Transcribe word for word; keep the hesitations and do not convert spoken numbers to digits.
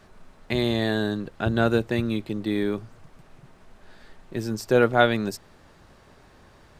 And another thing you can do is, instead of having this